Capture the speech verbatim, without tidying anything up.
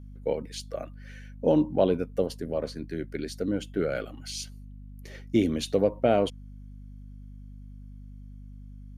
lähtökohdistaan, on valitettavasti varsin tyypillistä myös työelämässä. Ihmiset ovat pääosin